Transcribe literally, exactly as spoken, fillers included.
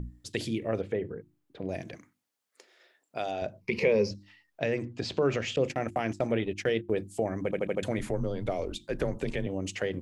the Heat are the favorite to land him. Uh, because I think the Spurs are still trying to find somebody to trade with for him, but, but, but twenty-four million dollars. I don't think anyone's trading